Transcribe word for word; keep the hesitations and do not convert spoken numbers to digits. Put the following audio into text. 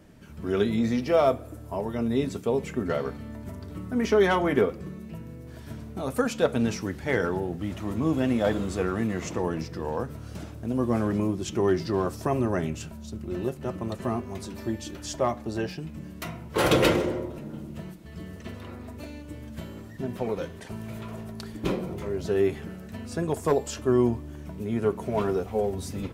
Really easy job. All we're going to need is a Phillips screwdriver. Let me show you how we do it. Now the first step in this repair will be to remove any items that are in your storage drawer, and then we're going to remove the storage drawer from the range. Simply lift up on the front once it's reached its stop position, and then pull it out. There's a single Phillips screw in either corner that holds the